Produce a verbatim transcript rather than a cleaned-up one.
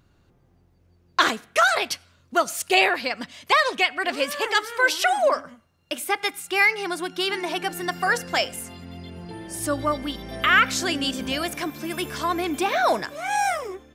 I've got it! We'll scare him. That'll get rid of his hiccups for sure. Except that scaring him was what gave him the hiccups in the first place. So what we actually need to do is completely calm him down.